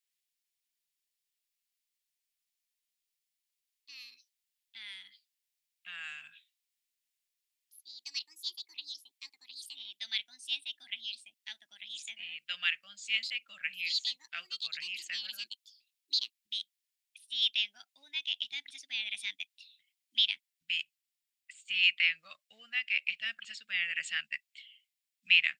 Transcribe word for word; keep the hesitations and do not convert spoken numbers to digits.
Ah, Ah, ah, eh, tomar conciencia y corregirse, autocorregirse, ¿verdad? eh, tomar conciencia y corregirse, autocorregirse, ¿verdad? Eh, tomar conciencia y Sí, corregirse, tengo una que esta me parece autocorregirse, súper ¿verdad? interesante. Mira, Vi, sí, tengo una que esta me parece súper interesante. Mira, Vi, sí, tengo una que esta me parece súper interesante. Mira,